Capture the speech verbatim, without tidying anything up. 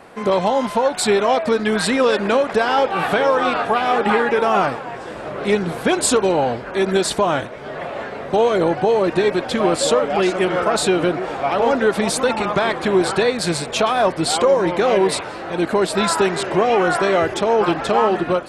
The home folks in Auckland, New Zealand, no doubt very proud here tonight. Invincible in this fight. Boy, oh boy, David Tua certainly impressive, and I wonder if he's thinking back to his days as a child. The story goes, and of course these things grow as they are told and told, but